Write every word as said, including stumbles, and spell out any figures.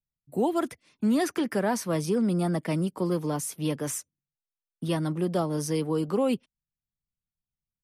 Говард несколько раз возил меня на каникулы в Лас-Вегас. Я наблюдала за его игрой